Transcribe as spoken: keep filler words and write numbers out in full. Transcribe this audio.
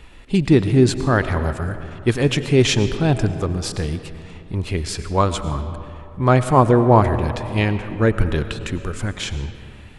He did his part, however. If education planted the mistake, in case it was one, my father watered it and ripened it to perfection.